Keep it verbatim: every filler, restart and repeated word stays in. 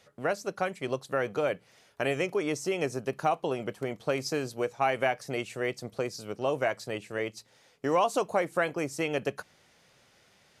The rest of the country looks very good. And I think what you're seeing is a decoupling between places with high vaccination rates and places with low vaccination rates. You're also, quite frankly, seeing a decoupling